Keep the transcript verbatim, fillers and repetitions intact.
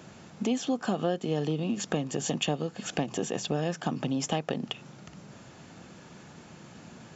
This will cover their living expenses and travel expenses as well as company stipend.